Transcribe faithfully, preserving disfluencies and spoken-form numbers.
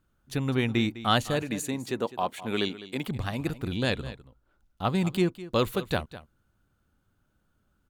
ിനു വേണ്ടി ആശാരി ഡിസൈൻ ചെയ്ത ഓപ്ഷനുകളിൽ എനിക്ക് ഭയങ്കര ത്രില്ലായിരുന്നു. അവ എനിക്ക് പെർഫെക്റ്റ് ആണ്.